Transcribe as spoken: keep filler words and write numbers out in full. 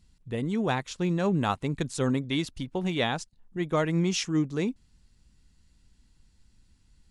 "Then you actually know nothing concerning these people?" he asked, regarding me shrewdly.